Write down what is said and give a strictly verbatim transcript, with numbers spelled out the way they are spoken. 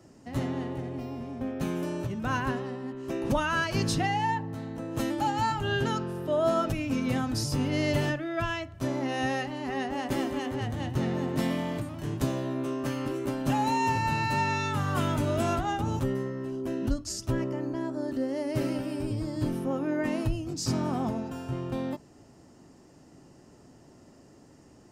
In my quiet chair, oh, look for me, I'm sitting right there. Oh, looks like another day for a rain song.